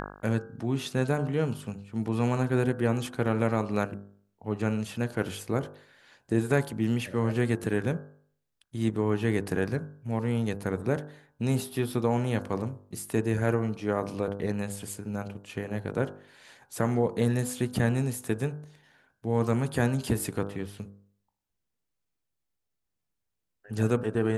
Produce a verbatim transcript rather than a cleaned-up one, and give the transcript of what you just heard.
Evet, bu iş neden biliyor musun? Şimdi bu zamana kadar hep yanlış kararlar aldılar. Hocanın işine karıştılar. Dediler ki bilmiş bir hoca getirelim. İyi bir hoca getirelim. Mourinho'yu getirdiler. Ne istiyorsa da onu yapalım. İstediği her oyuncuyu aldılar. En-Nesyri'sinden tut şeyine kadar. Sen bu En-Nesyri'yi kendin istedin. Bu adama kendin kesik atıyorsun. Ya da